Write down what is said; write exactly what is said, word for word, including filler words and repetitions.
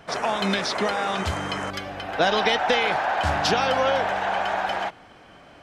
On this ground, that'll get there. Joe Root.